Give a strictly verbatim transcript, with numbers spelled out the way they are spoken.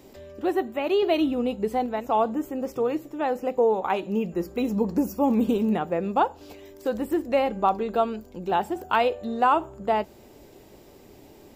It was a very, very unique design. When I saw this in the stories, I was like, oh, I need this. Please book this for me in November. So this is their bubblegum glasses. I love that